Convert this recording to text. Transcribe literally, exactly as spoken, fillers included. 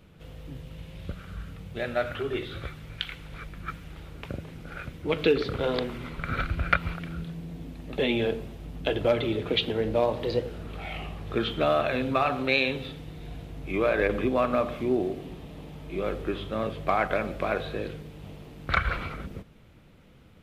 We are not tourists. What does um, being a, a devotee to Krishna involve? Does it? Krishna involved means you are, every one of you, you are Krishna's part and parcel.